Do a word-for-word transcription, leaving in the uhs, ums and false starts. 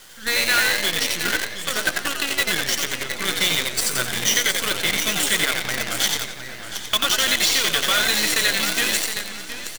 R N A'ya dönüştürülüp sonra da proteine dönüştürülüyor. Protein yapısına dönüşüyor ve protein fonksiyon yapmaya başlıyor. Ama şöyle bir şey oluyor. Bazen mesela biz diyoruz